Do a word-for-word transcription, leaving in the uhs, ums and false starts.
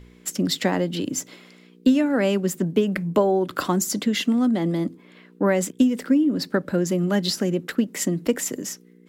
strategies. E R A was the big, bold constitutional amendment, whereas Edith Green was proposing legislative tweaks and fixes.